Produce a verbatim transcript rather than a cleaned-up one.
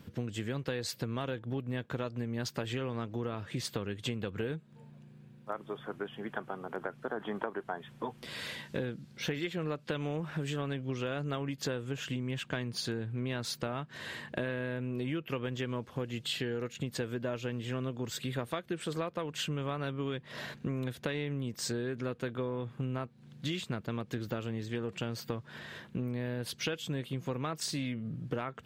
Punkt dziewiąty jest Marek Budniak, radny miasta Zielona Góra, historyk. Dzień dobry. Bardzo serdecznie witam pana redaktora. Dzień dobry państwu. sześćdziesiąt lat temu w Zielonej Górze na ulicę wyszli mieszkańcy miasta. Jutro będziemy obchodzić rocznicę wydarzeń zielonogórskich, a fakty przez lata utrzymywane były w tajemnicy, dlatego na dziś na temat tych zdarzeń jest wielu często sprzecznych informacji, brak